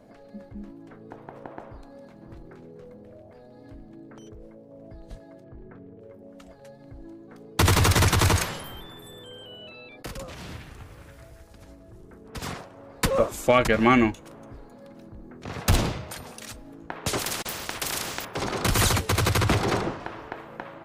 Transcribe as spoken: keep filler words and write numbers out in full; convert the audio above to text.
What the fuck, hermano.